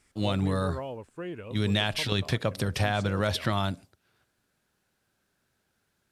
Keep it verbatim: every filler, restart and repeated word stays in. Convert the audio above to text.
one where you would naturally pick up their tab at a restaurant